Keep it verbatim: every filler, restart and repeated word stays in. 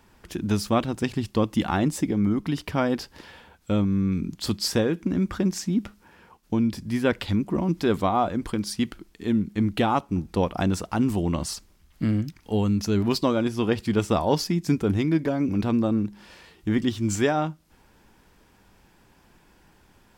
Das war tatsächlich dort die einzige Möglichkeit ähm, zu zelten im Prinzip. Und dieser Campground, der war im Prinzip im, im Garten dort eines Anwohners. Mhm. Und äh, wir wussten auch gar nicht so recht, wie das da aussieht, sind dann hingegangen und haben dann wirklich ein sehr